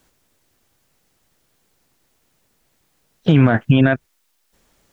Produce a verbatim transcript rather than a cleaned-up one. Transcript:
Imagínate.